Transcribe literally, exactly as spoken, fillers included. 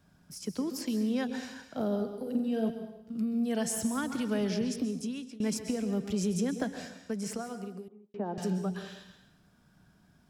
Конституции, не, не, не рассматривая жизнь и деятельность первого президента Владислава Григорьевича Ардзиньба.